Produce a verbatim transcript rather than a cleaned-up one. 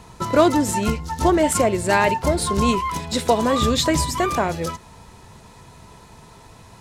produzir, comercializar e consumir de forma justa e sustentável.